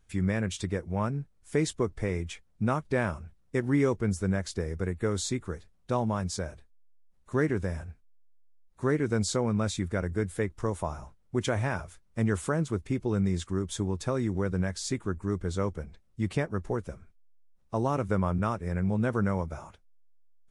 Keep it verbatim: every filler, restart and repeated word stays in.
If you manage to get one Facebook page knocked down, it reopens the next day but it goes secret, Dullmind said. Greater than. Greater than so unless you've got a good fake profile, which I have, and you're friends with people in these groups who will tell you where the next secret group is opened, you can't report them. A lot of them I'm not in and will never know about.